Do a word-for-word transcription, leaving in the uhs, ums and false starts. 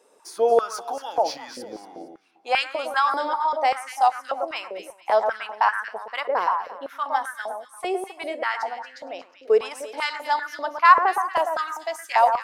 pessoas com autismo. E a inclusão não acontece só com documentos, ela também passa por preparo, informação, sensibilidade e atendimento. Por isso, realizamos uma capacitação especial